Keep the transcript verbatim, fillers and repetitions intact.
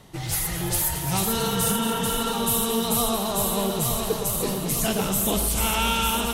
زدم با